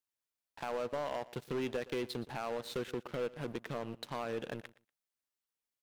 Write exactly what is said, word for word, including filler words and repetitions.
However, after three decades in power, social credit had become tired and